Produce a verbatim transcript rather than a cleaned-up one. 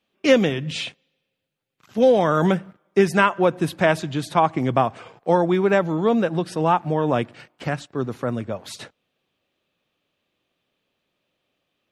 image, form is not what this passage is talking about. Or we would have a room that looks a lot more like Casper the Friendly Ghost.